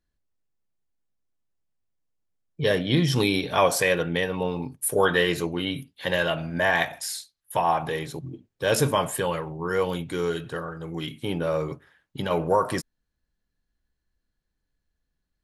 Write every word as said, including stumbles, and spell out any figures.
Yeah, usually I would say at a minimum four days a week and at a max five days a week. That's if I'm feeling really good during the week. You know, you know, work is